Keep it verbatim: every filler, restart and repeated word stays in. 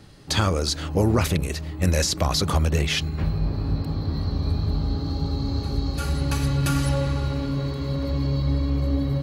towers or roughing it in their sparse accommodation.